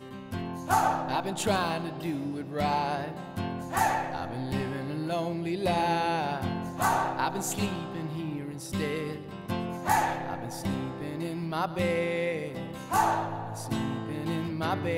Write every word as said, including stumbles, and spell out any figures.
I've been trying to do it right. I've been living a lonely life. I've been sleeping here instead. I've been sleeping in my bed. Sleeping in my bed.